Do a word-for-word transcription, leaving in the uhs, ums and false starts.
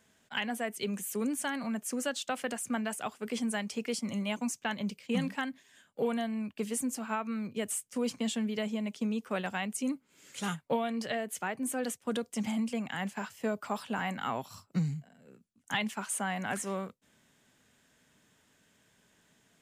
einerseits eben gesund sein, ohne Zusatzstoffe, dass man das auch wirklich in seinen täglichen Ernährungsplan integrieren mhm. kann, ohne ein Gewissen zu haben, jetzt tue ich mir schon wieder hier eine Chemiekeule reinziehen. Klar. Und äh, zweitens soll das Produkt im Handling einfach für Kochleien auch mhm. äh, einfach sein. Also